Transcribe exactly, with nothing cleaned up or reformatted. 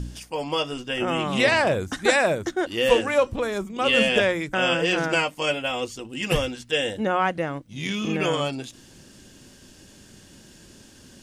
For Mother's Day weekend. Yes, yes. yes. For real players, Mother's yeah. Day. Uh, uh-huh. It's not fun at all, Sybil. You don't understand. No, I don't. You no. don't understand.